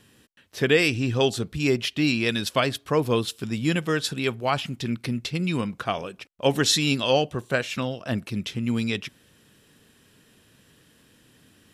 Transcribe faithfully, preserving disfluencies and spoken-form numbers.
Today, he holds a P H D and is vice provost for the University of Washington Continuum College, overseeing all professional and continuing education.